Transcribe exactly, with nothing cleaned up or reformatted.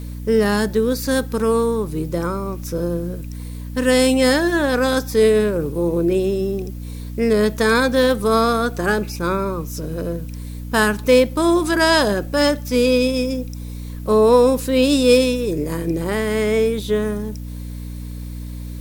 La douce Providence régnera sur vos nids le temps de votre absence. Partez, pauvres petits, oh, fuyez la neige.